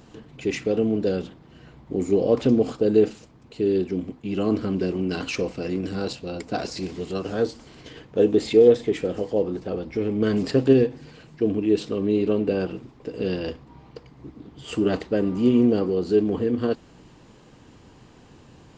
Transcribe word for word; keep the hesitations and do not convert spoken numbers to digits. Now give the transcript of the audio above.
کشورمون در موضوعات مختلف که ایران هم در اون نقش آفرین هست و تأثیرگذار هست، برای بسیاری از کشورها قابل توجه. منطق جمهوری اسلامی ایران در صورتبندی این مواضع مهم هست.